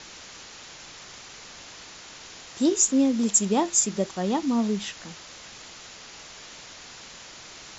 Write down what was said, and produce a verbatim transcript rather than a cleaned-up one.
песня для тебя всегда твоя малышка.